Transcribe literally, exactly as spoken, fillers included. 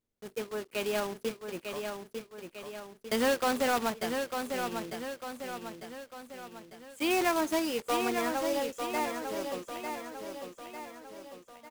un tiempo que quería un tiempo que quería un tiempo que quería un tiempo. Eso que conserva más, eso que conserva más, eso que conserva más, eso que conserva más. Sí, lo conseguí. Como mañana voy a visitar.